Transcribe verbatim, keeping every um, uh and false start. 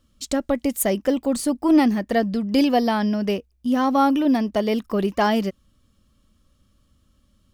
ಇಷ್ಟಪಟ್ಟಿದ್ cycle ಕೊಡ್ಸಕ್ಕೂ ನನ್ಹತ್ರ ದುಡ್ಡಿಲ್ವಲ ಅನ್ನೋದೇ ಯಾವಾಗ್ಲೂ ನನ್ ತಲೆಲ್ ಕೊರೀತಾ ಇರತ್ತೆ.